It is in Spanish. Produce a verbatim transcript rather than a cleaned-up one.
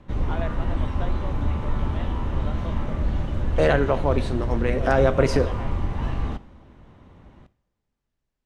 A ver, pasamos Psycho, eran los Horizon, hombre. Ahí apareció.